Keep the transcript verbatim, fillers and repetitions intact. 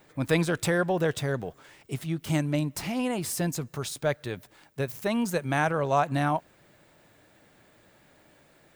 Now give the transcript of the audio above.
When things are terrible, they're terrible. If you can maintain a sense of perspective that things that matter a lot now